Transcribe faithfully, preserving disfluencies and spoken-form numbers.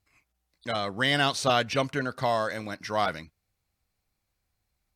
uh, ran outside, jumped in her car, and went driving.